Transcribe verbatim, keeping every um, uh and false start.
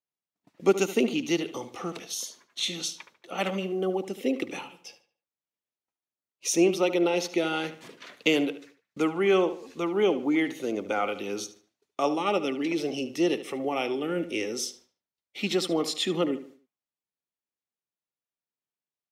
But to think he did it on purpose, just, I don't even know what to think about it. He seems like a nice guy, and the real, the real weird thing about it is, a lot of the reason he did it, from what I learned, is he just wants two hundred